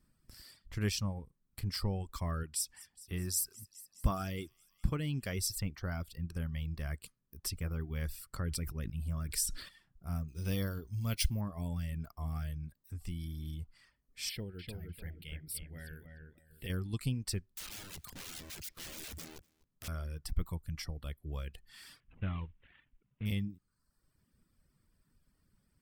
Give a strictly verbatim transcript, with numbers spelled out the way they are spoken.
traditional control cards is by putting Geist of Saint Traft into their main deck together with cards like Lightning Helix. Um, they're much more all in on the shorter, shorter time frame games, games where, where they're looking to a typical control deck would. So in